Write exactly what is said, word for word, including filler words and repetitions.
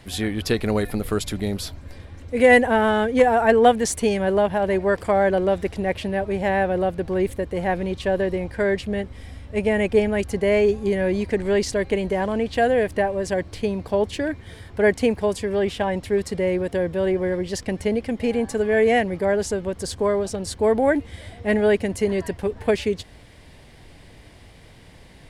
You're taking away from the first two games? Again, uh, yeah, I love this team. I love how they work hard. I love the connection that we have. I love the belief that they have in each other, the encouragement. Again, a game like today, you know, you could really start getting down on each other if that was our team culture. But our team culture really shined through today with our ability where we just continue competing to the very end, regardless of what the score was on the scoreboard, and really continue to pu- push each